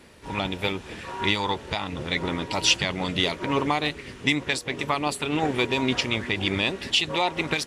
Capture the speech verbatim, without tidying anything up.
cum la nivel european reglementat și chiar mondial. Prin urmare, din perspectiva noastră nu vedem niciun impediment, ci doar din perspectiva